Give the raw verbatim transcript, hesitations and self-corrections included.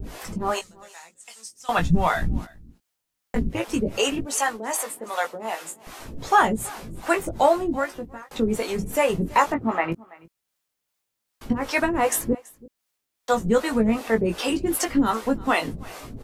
Italian leather bags, and so much more. And fifty to eighty percent less of similar brands. Plus, Quince only works with factories that use safe and ethical manufacturing. Pack your bags with you'll be wearing for vacations to come with Quince.